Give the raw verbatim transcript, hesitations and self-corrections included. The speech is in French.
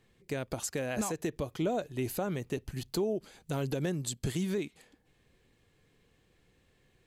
Parce qu'à non. cette époque-là, les femmes étaient plutôt dans le domaine du privé.